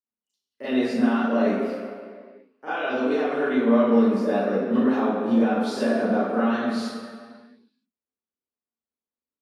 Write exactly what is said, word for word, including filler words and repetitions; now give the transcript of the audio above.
And it's not like I don't know, that we haven't heard any rumblings that, like remember how he got upset about Grimes?